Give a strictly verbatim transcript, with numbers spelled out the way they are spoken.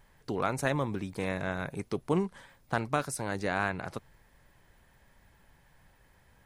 Kebetulan saya membelinya itu pun tanpa kesengajaan atau